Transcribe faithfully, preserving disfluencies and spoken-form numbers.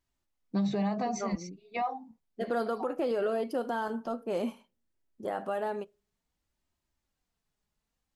No suena tan No. sencillo. De pronto porque yo lo he hecho tanto que ya para mí